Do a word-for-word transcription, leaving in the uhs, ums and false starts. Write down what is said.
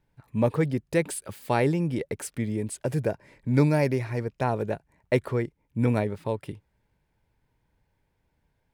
ꯃꯈꯣꯏꯒꯤ tax ꯐꯥꯏꯂꯤꯡꯒꯤ experience ꯑꯗꯨꯗ ꯅꯨꯡꯉꯥꯏꯔꯦ ꯍꯥꯏꯕ ꯇꯥꯕꯗ ꯑꯩꯈꯣꯏ ꯅꯨꯡꯉꯥꯏꯕ ꯐꯥꯎꯈꯤ꯫